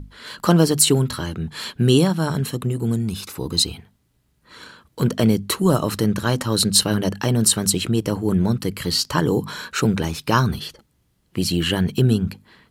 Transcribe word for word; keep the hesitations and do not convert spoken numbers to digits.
Konversation treiben, mehr war an Vergnügungen nicht vorgesehen. Und eine Tour auf den dreitausendzweihunderteinundzwanzig Meter hohen Monte Cristallo schon gleich gar nicht, wie sie Jeanne Immink,